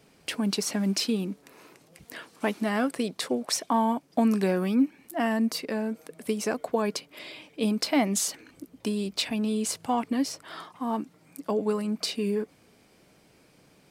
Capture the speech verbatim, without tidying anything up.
twenty seventeen. Right now, the talks are ongoing, and uh, these are quite intense. The Chinese partners are, are willing to